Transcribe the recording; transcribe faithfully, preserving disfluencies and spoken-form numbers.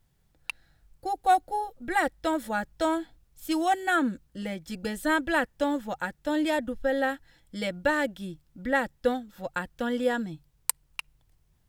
Kukoku blaatɔ̃ vɔ atɔ̃ si wonam le dzigbezã blaatɔ̃ vɔ atɔ̃lia ɖuƒe la le bagi blaatɔ̃ vɔ atɔ̃lia me.